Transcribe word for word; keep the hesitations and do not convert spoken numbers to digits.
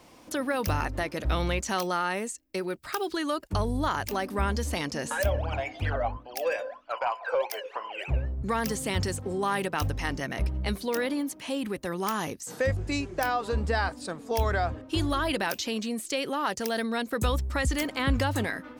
It's a robot that could only tell lies, it would probably look a lot like Ron DeSantis. I don't want to hear a blip about COVID from you. Ron DeSantis lied about the pandemic, and Floridians paid with their lives. fifty thousand deaths in Florida. He lied about changing state law to let him run for both president and governor.